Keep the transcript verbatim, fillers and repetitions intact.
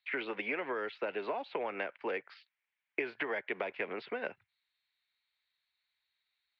Masters of the Universe, that is also on Netflix, is directed by Kevin Smith.